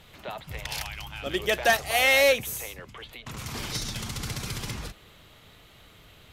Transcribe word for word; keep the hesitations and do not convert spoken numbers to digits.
Stop standing. Oh, I don't have Let me get that ace!